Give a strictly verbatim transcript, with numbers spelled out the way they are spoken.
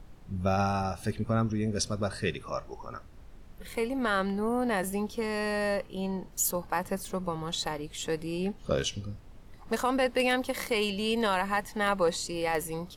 و فکر میکنم روی این قسمت باید خیلی کار بکنم. خیلی ممنون از اینکه این صحبتت رو با ما شریک شدی. خواهش میکنم. میخوام بهت بگم که خیلی ناراحت نباشی از این